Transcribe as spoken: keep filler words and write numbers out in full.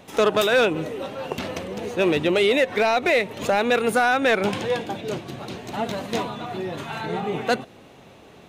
Motor pala yun. So, medyo mainit, grabe. Summer na summer. Tatlo. Ah, tatlo. Tatlo yan. Tat